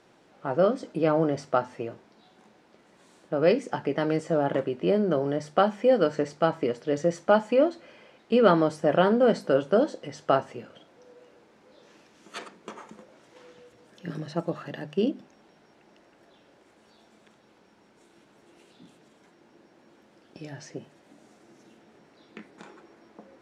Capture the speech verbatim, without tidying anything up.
a dos y a un espacio. ¿Lo veis? Aquí también se va repitiendo un espacio, dos espacios, tres espacios y vamos cerrando estos dos espacios. Y vamos a coger aquí. Y así.